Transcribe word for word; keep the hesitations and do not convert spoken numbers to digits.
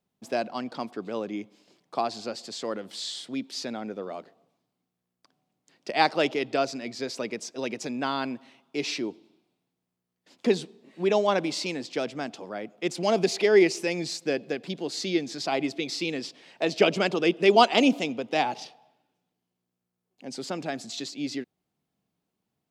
that uncomfortability causes us to sort of sweep sin under the rug, to act like it doesn't exist, like it's like it's a non-issue. Because we don't want to be seen as judgmental, right? It's one of the scariest things that, that people see in society is being seen as, as judgmental. They, they want anything but that. And so sometimes it's just easier